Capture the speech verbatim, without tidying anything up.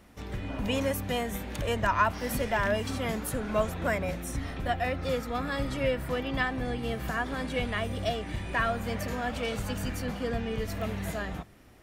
Venus spins in the opposite direction to most planets. The Earth is one hundred forty-nine million five hundred ninety-eight thousand two hundred sixty-two kilometers from the Sun.